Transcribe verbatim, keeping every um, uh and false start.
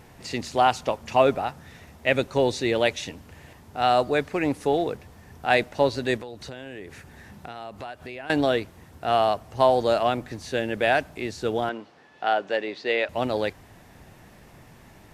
Since last October, ever caused the election. Uh, we're putting forward a positive alternative, uh, but the only uh, poll that I'm concerned about is the one uh, that is there on election.